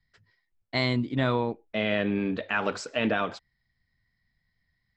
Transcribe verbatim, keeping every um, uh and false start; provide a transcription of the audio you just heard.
And, you know, and Alex and Alex